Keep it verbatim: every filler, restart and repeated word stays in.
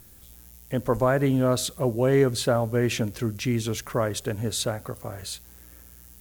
and providing us a way of salvation through Jesus Christ and his sacrifice.